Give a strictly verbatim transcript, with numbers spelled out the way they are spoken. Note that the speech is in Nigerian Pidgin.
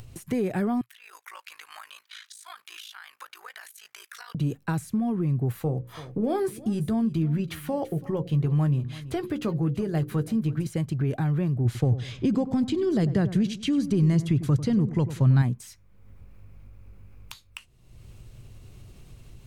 Day around three o'clock in the morning, sun dey shine but the weather still dey cloudy as small rain go fall. Once e don dey reach four o'clock in the morning, temperature go dey like fourteen degrees centigrade and rain go fall. E go continue like that reach Tuesday next week for ten o'clock for night.